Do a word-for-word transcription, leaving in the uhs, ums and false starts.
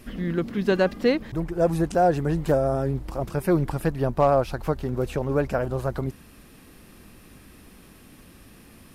plus, le plus adapté. Donc là, vous êtes là, j'imagine qu'un préfet ou une préfète ne vient pas à chaque fois qu'il y a une voiture nouvelle qui arrive dans un commissariat.